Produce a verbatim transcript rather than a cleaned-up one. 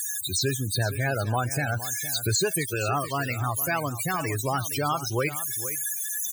Decisions have had on Montana, specifically outlining how Fallon County has lost jobs, wage